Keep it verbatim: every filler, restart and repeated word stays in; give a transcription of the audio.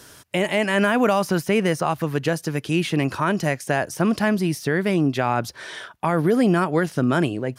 And, and and I would also say this off of a justification and context that sometimes these surveying jobs are really not worth the money. Like